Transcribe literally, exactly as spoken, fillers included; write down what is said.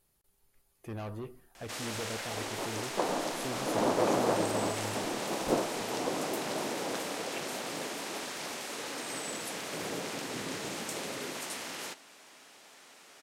Thénardier, à qui les avatars étaient posés, saisit sa compassion de